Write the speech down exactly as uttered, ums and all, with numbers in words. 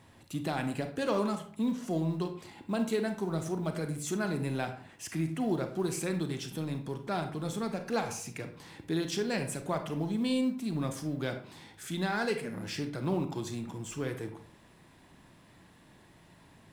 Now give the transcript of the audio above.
titanica, però una, in fondo mantiene ancora una forma tradizionale nella scrittura, pur essendo di eccezione importante, una sonata classica per eccellenza, quattro movimenti, una fuga finale che era una scelta non così inconsueta